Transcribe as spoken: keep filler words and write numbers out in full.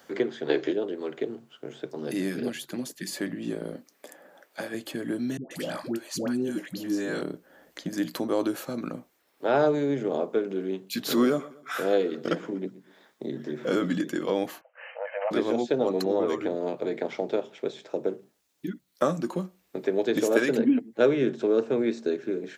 Lequel? Parce qu'il y en avait plusieurs, dis-moi lequel, parce que je sais qu'on avait Et euh, non, plusieurs. justement, c'était celui euh, avec euh, le mec là, un peu espagnol qui faisait, euh, qui faisait le tombeur de femmes là. Ah oui, oui, je me rappelle de lui. Tu te souviens? Ouais, il était fou, lui. Il était Ah fou. non, mais il était vraiment fou. Il était sur Vraiment scène à pour un un moment tombeur, avec lui. un, avec un chanteur, je sais pas si tu te rappelles. Hein, de quoi? Donc t'es monté Mais sur c'était la avec scène avec... lui. Ah oui, le tombeur de femme, oui, c'était avec lui. Oui.